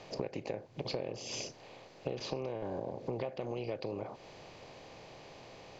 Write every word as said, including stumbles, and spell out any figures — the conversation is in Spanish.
gatita, o sea, es, es una gata muy gatuna.